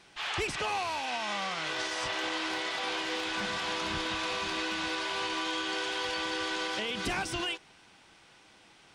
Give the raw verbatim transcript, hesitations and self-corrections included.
He scores! A dazzling